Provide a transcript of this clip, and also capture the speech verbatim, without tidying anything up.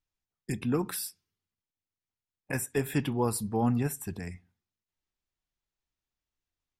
It looks as if it was born yesterday.